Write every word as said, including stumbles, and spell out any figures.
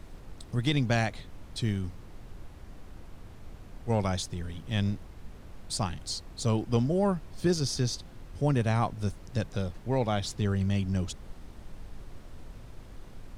we're getting back to world ice theory and science. So the more physicists pointed out the, that the world ice theory made no sense,